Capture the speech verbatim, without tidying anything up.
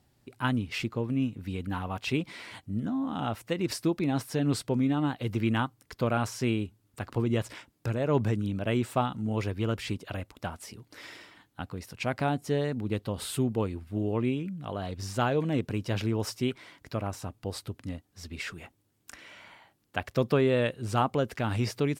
ani šikovní vyjednávači. No a vtedy vstúpi na scénu spomínaná Edvina, ktorá si, tak povediac, prerobením Ralpha môže vylepšiť reputáciu. Ako isto čakáte, bude to súboj vôli, ale aj vzájomnej príťažlivosti, ktorá sa postupne zvyšuje. Tak toto je zápletka historických